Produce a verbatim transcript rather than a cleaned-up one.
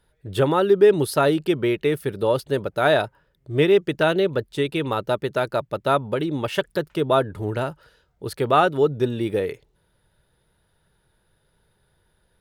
जमालिब-ए-मुसाई के बेटे फ़िरदौस ने बताया, मेरे पिता ने बच्चे के माता-पिता का पता बड़ी मशक्क़त के बाद ढूँढा, उसके बाद वो दिल्ली गए.